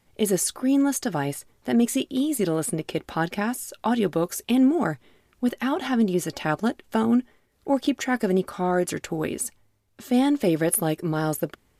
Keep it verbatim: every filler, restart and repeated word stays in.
is a screenless device that makes it easy to listen to kid podcasts, audiobooks, and more without having to use a tablet, phone, or keep track of any cards or toys. Fan favorites like Miles the